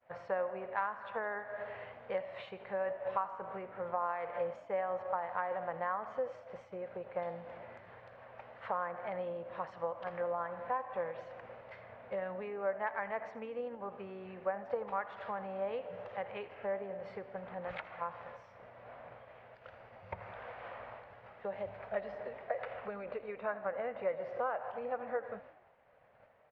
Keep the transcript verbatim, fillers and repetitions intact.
So we've asked her if she could possibly provide a sales by item analysis to see if we can find any possible underlying factors. And we were ne our next meeting will be Wednesday, March twenty-eighth at eight thirty in the superintendent's office. Go ahead. I just, I, when we you were talking about energy, I just thought we haven't heard from